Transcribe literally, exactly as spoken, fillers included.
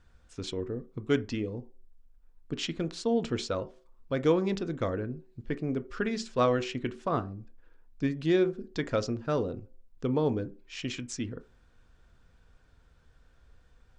disorder a good deal, but she consoled herself by going into the garden and picking the prettiest flowers she could find to give to Cousin Helen the moment she should see her.